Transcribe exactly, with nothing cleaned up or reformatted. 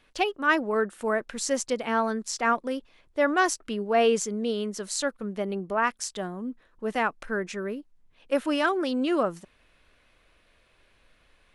"Take my word for it," persisted Alan stoutly. "There must be ways and means of circumventing Blackstone without perjury. If we only knew of them."